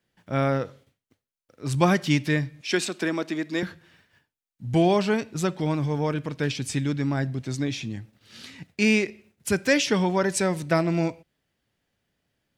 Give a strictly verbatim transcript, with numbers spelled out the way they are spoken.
е, збагатіти, щось отримати від них. Божий закон говорить про те, що ці люди мають бути знищені. І це те, що говориться в даному